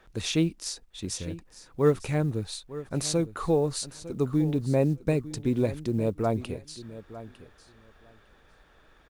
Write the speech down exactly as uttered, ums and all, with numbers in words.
The sheets, she said, were of canvas, and so coarse that the wounded men begged to be left in their blankets.